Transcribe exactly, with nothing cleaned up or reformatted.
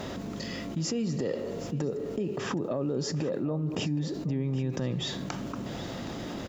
He says that the egg food outlets get long queues during mealtimes